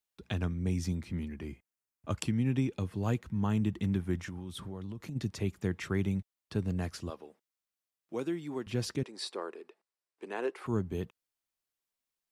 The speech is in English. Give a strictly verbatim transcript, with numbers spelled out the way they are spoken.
an amazing community. A community of like-minded individuals who are looking to take their trading to the next level. Whether you are just getting started, been at it for a bit,